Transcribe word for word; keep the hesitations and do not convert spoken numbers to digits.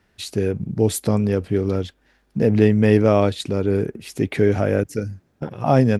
İşte bostan yapıyorlar. Ne bileyim meyve ağaçları, işte köy hayatı. Aynen